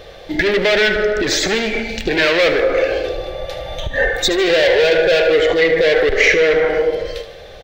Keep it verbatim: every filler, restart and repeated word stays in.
Peanut butter is sweet, and I love it. So we have red peppers, green peppers, shrimp,